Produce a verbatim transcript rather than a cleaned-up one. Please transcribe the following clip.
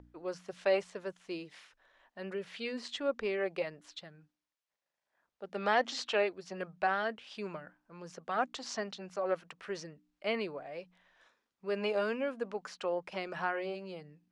It was the face of a thief, and refused to appear against him. But the magistrate was in a bad humour, and was about to sentence Oliver to prison anyway, when the owner of the bookstall came hurrying in,